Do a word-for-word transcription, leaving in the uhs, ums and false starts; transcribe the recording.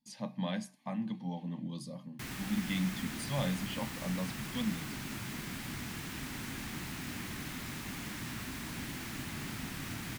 Es hat meist angeborene Ursachen, wohingegen Typ zwei sich oft anders begründet.